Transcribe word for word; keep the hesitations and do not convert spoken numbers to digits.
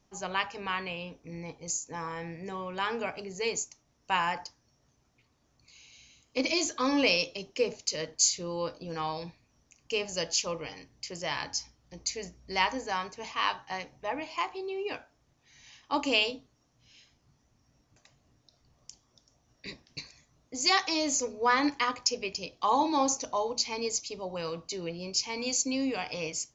the lucky money is um, no longer exist, but it is only a gift to, you know, give the children to that, to let them to have a very happy new year. Okay. There is one activity almost all Chinese people will do in Chinese New Year is